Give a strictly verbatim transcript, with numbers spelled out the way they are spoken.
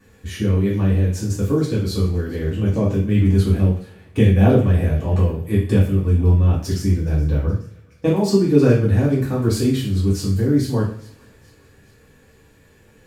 show in my head since the first episode where it airs, and I thought that maybe this would help get it out of my head, although it definitely will not succeed in that endeavor. And also because I've been having conversations with some very smart